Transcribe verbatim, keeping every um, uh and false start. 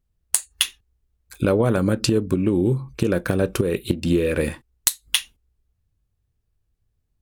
lawala ma tye blue ki lakala twer i dyere.